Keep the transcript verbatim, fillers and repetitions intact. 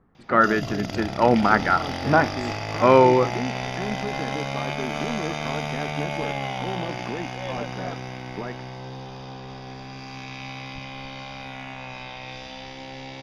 Garbage. And it's just, oh my god. Nice. Oh. And presented by the Humor Podcast Network, home of great podcasts like